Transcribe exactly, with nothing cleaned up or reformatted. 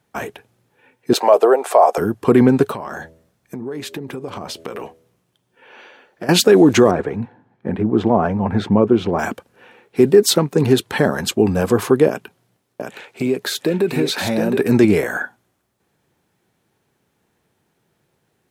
His mother and father put him in the car and raced him to the hospital. As they were driving, and he was lying on his mother's lap, he did something his parents will never forget. He extended his hand in the air.